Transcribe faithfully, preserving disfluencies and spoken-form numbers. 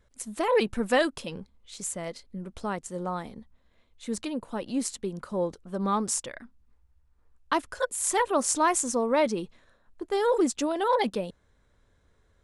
"It's very provoking," she said in reply to the lion. She was getting quite used to being called the monster. "I've cut several slices already, but they always join on again."